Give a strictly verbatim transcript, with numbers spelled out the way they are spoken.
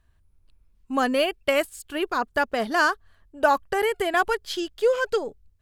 મને test strip આપતા પહેલા ડૉક્ટરે તેના પર છીંક્યું હતું.